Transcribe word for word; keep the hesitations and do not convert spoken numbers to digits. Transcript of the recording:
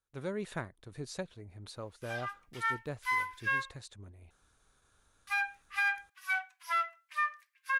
The very fact of his settling himself there was the death blow to his testimony.